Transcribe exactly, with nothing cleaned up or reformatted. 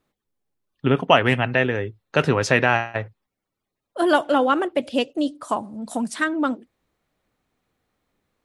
หรือไม่ก็ปล่อยไว้อย่างนั้นได้เลยก็ถือว่าใช้ได้เออเราเราว่ามันเป็นเทคนิคของของช่างบาง